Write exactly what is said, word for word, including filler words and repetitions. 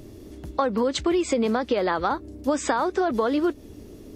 और भोजपुरी सिनेमा के अलावा वो साउथ और बॉलीवुड